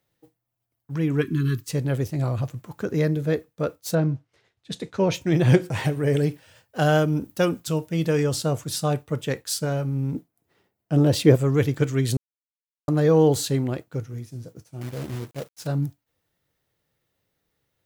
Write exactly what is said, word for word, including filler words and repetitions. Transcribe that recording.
rewritten and edited and everything. I'll have a book at the end of it, but um, just a cautionary note there, really. Um, don't torpedo yourself with side projects um, unless you have a really good reason. And they all seem like good reasons at the time, don't they? But um,